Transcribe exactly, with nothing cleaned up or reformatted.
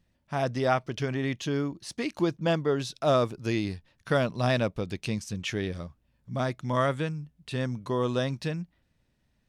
had the opportunity to speak with members of the current lineup of the Kingston Trio, Mike Marvin, Tim Gore-Langton,